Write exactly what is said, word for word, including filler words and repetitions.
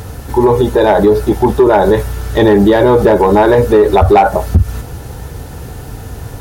artículos literarios y culturales en el diario Diagonales de La Plata.